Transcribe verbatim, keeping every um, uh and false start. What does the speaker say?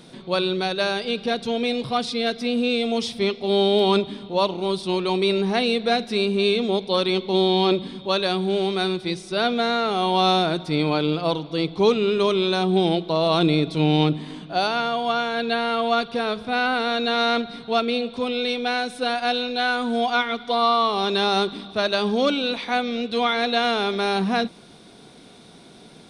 والملائكة من خشيته مشفقون والرسل من هيبته مطرقون وله من في السماوات والأرض كل له قانتون آوانا وكفانا ومن كل ما سألناه أعطانا فله الحمد على ما هدانا